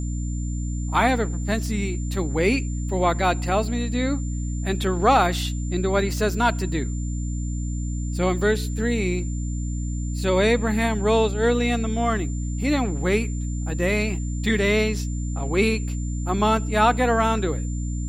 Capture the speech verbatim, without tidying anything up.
I have a propensity to wait for what God tells me to do and to rush into what he says not to do. So in verse three, so Abraham rose early in the morning. He didn't wait a day, two days, a week, a month. Yeah, I'll get around to it.